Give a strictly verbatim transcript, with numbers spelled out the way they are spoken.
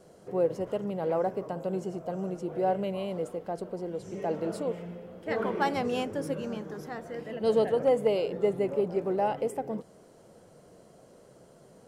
Poderse terminar la obra que tanto necesita el municipio de Armenia y en este caso pues el Hospital del Sur. ¿Qué acompañamiento, seguimiento se hace desde la Nosotros desde, desde que llegó la, esta